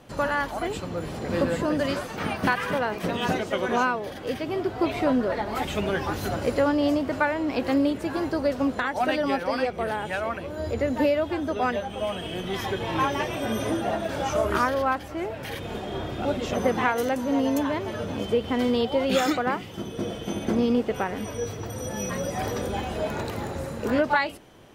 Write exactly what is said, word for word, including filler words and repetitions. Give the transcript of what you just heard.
করা আছে, খুব সুন্দর কাজ করা আছে। ওয়াও, এটা কিন্তু খুব সুন্দর, এটাও নিয়ে নিতে পারেন। এটার নিচে কিন্তু এরকম টার্সেলের মতো ইয়ে করা আছে, এটার ঘেরও কিন্তু অনেক। আরও আছে, যাতে ভালো লাগবে নিয়ে নেবেন। যেখানে নেটের ইয়া করা নিয়ে নিতে পারেন। এগুলোর প্রাইস